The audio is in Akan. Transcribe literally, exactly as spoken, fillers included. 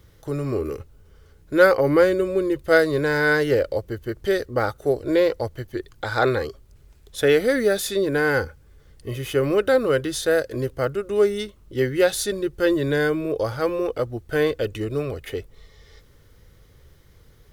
kuno mu no na ɔman no mu nipa nyinaa yɛ ɔpepepe baako ne ɔpepe ahanan. Sɛ yɛhwɛ wiase nyinaa nhwehwɛmu da no adi sɛ nipa dodoɔ yi yɛ wiase nipa nyinaa mu ɔha mu abupan aduonu nwɔtwe.